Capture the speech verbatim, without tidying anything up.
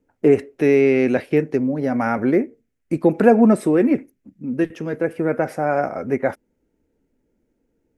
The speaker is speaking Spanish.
Este, la gente muy amable y compré algunos souvenirs. De hecho, me traje una taza de café